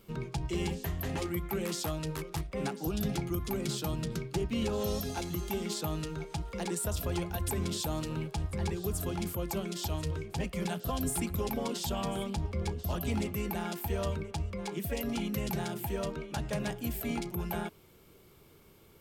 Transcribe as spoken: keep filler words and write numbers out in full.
Eh, no regression, na only progression. Baby, your application, I dey search for your attention, I dey wait for you for junction. Make you na come see commotion. Ogini dey na feel, if any na feel, makana if people na